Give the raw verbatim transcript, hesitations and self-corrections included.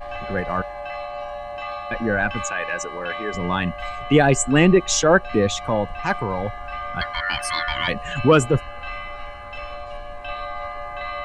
great art. At your appetite, as it were. Here's a line. The Icelandic shark dish called hakarl uh, was the